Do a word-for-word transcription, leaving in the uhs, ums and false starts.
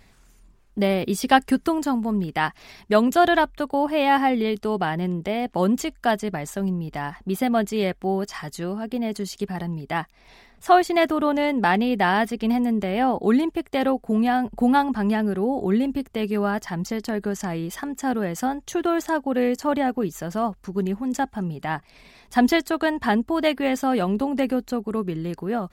네, 이 시각 교통정보입니다. 명절을 앞두고 해야 할 일도 많은데 먼지까지 말썽입니다. 미세먼지 예보 자주 확인해 주시기 바랍니다. 서울 시내 도로는 많이 나아지긴 했는데요. 올림픽대로 공항, 공항 방향으로 올림픽대교와 잠실철교 사이 삼 차로에선 추돌 사고를 처리하고 있어서 부근이 혼잡합니다. 잠실 쪽은 반포대교에서 영동대교 쪽으로 밀리고요.